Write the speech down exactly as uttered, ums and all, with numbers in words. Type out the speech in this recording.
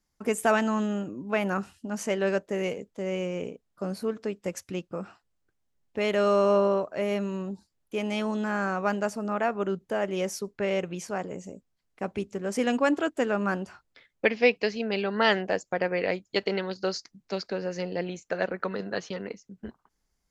que estaba en un, bueno, no sé, luego te, te consulto y te explico. Pero em, tiene una banda sonora brutal y es súper visual ese capítulo. Si lo encuentro, te lo mando. Perfecto, si me lo mandas para ver, ahí ya tenemos dos, dos cosas en la lista de recomendaciones. Ujú.